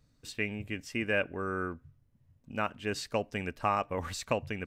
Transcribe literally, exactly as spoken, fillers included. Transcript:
you can see that we're not just sculpting the top, but we're sculpting the